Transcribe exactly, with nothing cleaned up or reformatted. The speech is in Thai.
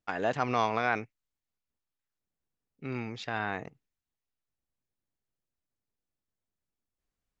หมายและทำนองแล้วกันอืมใช่